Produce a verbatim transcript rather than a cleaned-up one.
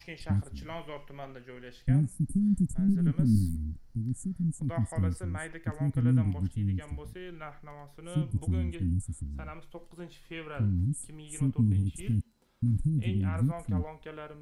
Toshkent shahri Chilonzor tumanida joylashgan manzilimiz. Xudo xolasa mayda kolonkalardan boshlaydigan bo'lsak, narx-navosini bugungi sanamiz to'qqizinchi fevral ikki ming yigirma to'rtinchi yil eng arzon kolonkalarimiz